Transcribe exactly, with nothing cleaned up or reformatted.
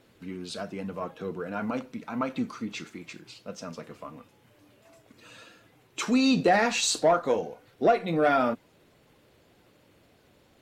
use at the end of October, and I might be I might do creature features. That sounds like a fun one. Twee Dash Sparkle lightning round.